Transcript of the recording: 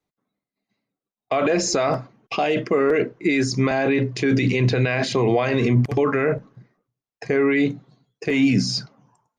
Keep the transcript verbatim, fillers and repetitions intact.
Odessa, Piper is married to the international wine importer Thierry Theise.